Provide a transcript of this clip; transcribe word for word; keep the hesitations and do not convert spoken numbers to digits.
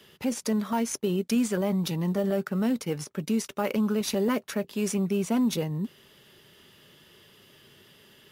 piston high-speed diesel engine and the locomotives produced by English Electric using these engines.